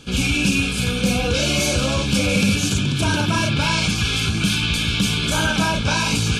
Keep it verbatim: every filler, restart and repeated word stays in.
Key to their little cage. Gotta fight back. Gotta fight back.